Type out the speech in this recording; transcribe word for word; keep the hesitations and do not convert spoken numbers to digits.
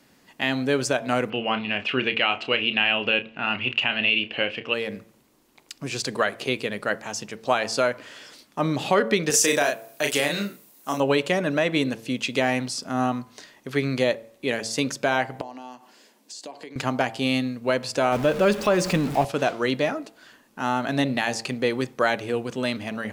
And there was that notable one, you know, through the guts where he nailed it, um, hit Caminiti perfectly, and it was just a great kick and a great passage of play. So I'm hoping to see that again on the weekend and maybe in the future games. Um, if we can get, you know, Sinks back, Bonner, Stocker can come back in, Webster, th those players can offer that rebound. Um, and then Naz can be with Brad Hill, with Liam Henry